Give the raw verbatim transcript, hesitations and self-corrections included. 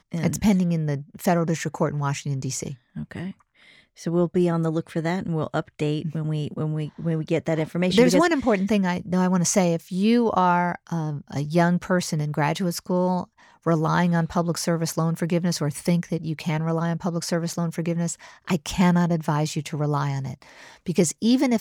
And it's pending in the Federal District Court in Washington, D C Okay. So we'll be on the look for that, and we'll update when we when we when we get that information. There's because- one important thing I though I want to say: if you are um, a young person in graduate school relying on public service loan forgiveness, or think that you can rely on public service loan forgiveness, I cannot advise you to rely on it, because even if